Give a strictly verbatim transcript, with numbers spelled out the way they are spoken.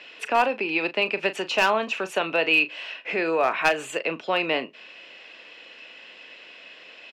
It's got to be. You would think if it's a challenge for somebody who uh, has employment